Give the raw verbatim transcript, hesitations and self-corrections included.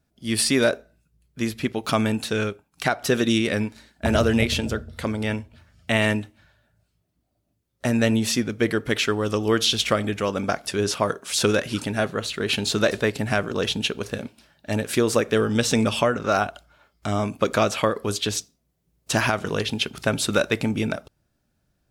you see that these people come into captivity and, and other nations are coming in. And and then you see the bigger picture where the Lord's just trying to draw them back to his heart so that he can have restoration, so that they can have relationship with him. And it feels like they were missing the heart of that. Um, but God's heart was just to have relationship with them so that they can be in that.